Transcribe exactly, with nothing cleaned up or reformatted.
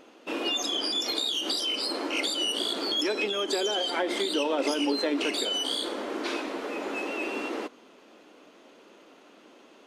而家見到隻咧嗌輸咗㗎，所以冇聲出㗎。